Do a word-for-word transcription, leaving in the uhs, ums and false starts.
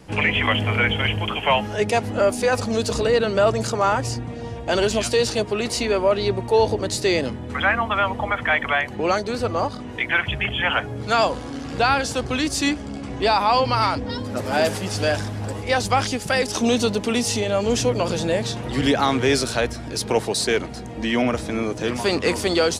Politie, was dat reeds voor een spoedgeval? Ik heb uh, veertig minuten geleden een melding gemaakt. En er is nog steeds geen politie, we worden hier bekogeld met stenen. We zijn onderweg, we komen even kijken bij. Hoe lang duurt dat nog? Ik durf je het niet te zeggen. Nou, daar is de politie. Ja, hou me aan. Hij fietst weg. Eerst wacht je vijftig minuten op de politie en dan doen ze ook nog eens niks. Jullie aanwezigheid is provocerend. Die jongeren vinden dat helemaal... Ik vind, ik vind juist